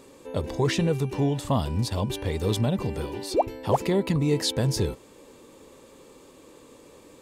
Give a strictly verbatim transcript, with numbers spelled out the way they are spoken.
A portion of the pooled funds helps pay those medical bills. Healthcare can be expensive.